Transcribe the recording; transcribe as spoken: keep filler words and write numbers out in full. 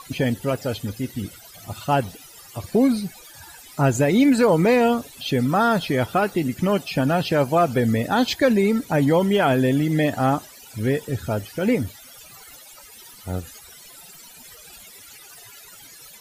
שהאינפלציה השנתית היא אחד אחוז, אז האם זה אומר שמה שיכלתי לקנות שנה שעברה ב-מאה שקלים, היום יעלה לי מאה ואחד שקלים? אז